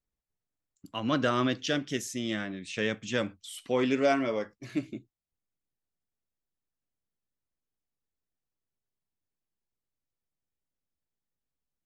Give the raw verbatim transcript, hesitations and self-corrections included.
Ama devam edeceğim kesin yani. Şey yapacağım. Spoiler verme bak.